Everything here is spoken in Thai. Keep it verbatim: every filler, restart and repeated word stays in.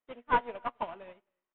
กินข้าวอยู่แล้วก็ขอเลย